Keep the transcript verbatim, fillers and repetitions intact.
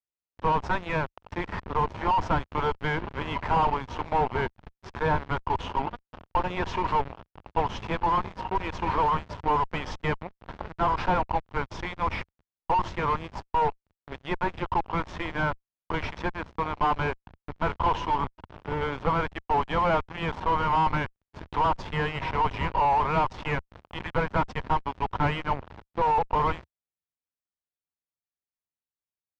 po ocenie tych rozwiązań, które by wynikały z umowy z krajami Mercosuru, one nie służą polskiemu rolnictwu, nie służą rolnictwu europejskiemu, naruszają konkurencyjność. Polskie rolnictwo nie będzie konkurencyjne, bo jeśli z jednej strony mamy Mercosur z Ameryki Południowej, a z drugiej strony mamy sytuację, jeśli chodzi o relacje i liberalizację handlu z Ukrainą, to rolnictwo